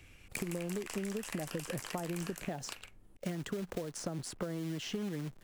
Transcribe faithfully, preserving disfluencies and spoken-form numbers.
to learn the English methods of fighting the pest, and to import some spraying machinery